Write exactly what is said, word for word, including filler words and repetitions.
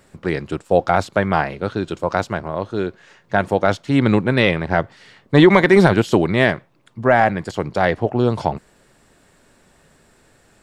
เปลี่ยนจุดโฟกัสไปใหม่ก็คือจุดโฟกัสใหม่ของเราก็คือการโฟกัสที่มนุษย์นั่นเองนะครับในยุค Marketing สามจุดศูนย์ เนี่ยแบรนด์เนี่ยจะสนใจพวกเรื่องของ